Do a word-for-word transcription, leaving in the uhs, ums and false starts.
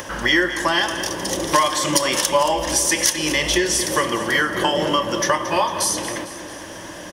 Rear clamp, approximately twelve to sixteen inches from the rear column of the truck box.